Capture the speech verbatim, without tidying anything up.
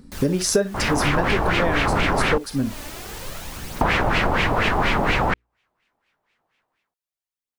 Then he sent his mental commands to the spokesman.